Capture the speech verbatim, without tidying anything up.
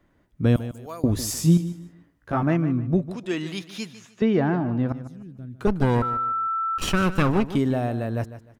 ben, on voit aussi quand même beaucoup de liquidité. Hein? On est rendu dans le cas de Cher Ottawa, qui est la, la, la